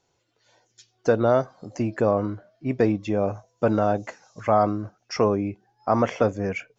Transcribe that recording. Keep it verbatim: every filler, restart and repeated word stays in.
Dyna ddigon i beidio bynnag ran trwy am y llyfr.